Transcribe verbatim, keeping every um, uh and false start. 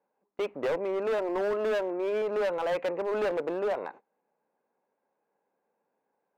ติ๊กเดี๋ยวมีเรื่องนู้นเรื่องนี้เรื่องอะไรกันก็ไม่รู้เรื่องมันเป็นเรื่องอ่ะ